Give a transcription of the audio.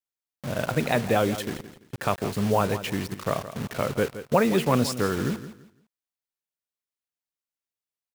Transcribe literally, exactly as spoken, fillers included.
uh, I think, add value to the couples and why they choose the craft and co. But why don't you just run us through